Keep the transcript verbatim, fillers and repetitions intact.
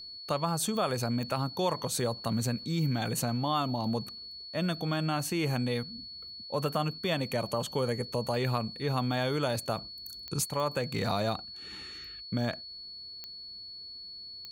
tai vähän syvällisemmin tähän korkosijoittamisen ihmeelliseen maailmaan, mutta ennen kuin mennään siihen, niin otetaan nyt pieni kertaus kuitenkin tota ihan, ihan meidän yleistä strategiaa ja me